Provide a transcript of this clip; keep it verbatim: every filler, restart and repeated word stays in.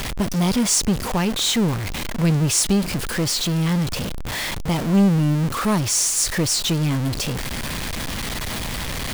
But let us be quite sure, when we speak of Christianity, that we mean Christ's Christianity.